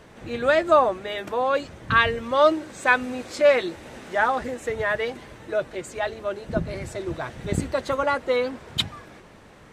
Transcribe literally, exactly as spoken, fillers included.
Y luego me voy al Mont Saint-Michel. Ya os enseñaré lo especial y bonito que es ese lugar. Besitos, chocolate.